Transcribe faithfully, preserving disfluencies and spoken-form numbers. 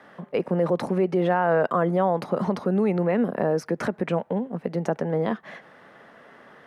et qu'on ait retrouvé déjà euh, un lien entre, entre nous et nous-mêmes, euh, ce que très peu de gens ont, en fait, d'une certaine manière.